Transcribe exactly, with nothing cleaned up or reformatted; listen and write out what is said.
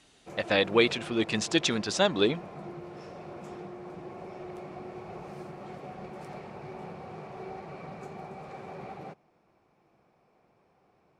If I had waited for the Constituent Assembly,